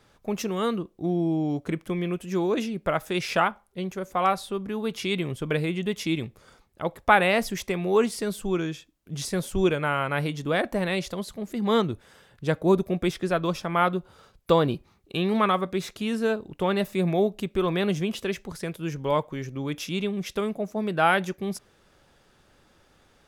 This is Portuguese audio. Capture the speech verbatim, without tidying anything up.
Continuando o Cripto Minuto de hoje, e para fechar, a gente vai falar sobre o Ethereum, sobre a rede do Ethereum. Ao que parece, os temores de, censuras, de censura na, na rede do Ether, né, estão se confirmando, de acordo com um pesquisador chamado Tony. Em uma nova pesquisa, o Tony afirmou que pelo menos vinte e três por cento dos blocos do Ethereum estão em conformidade com